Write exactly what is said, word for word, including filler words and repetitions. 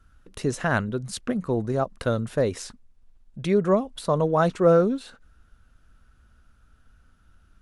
his hand and sprinkled the upturned face. "Dewdrops on a white rose?"